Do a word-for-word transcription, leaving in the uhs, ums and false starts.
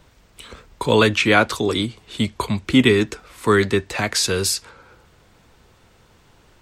Collegiately, he competed for the Texas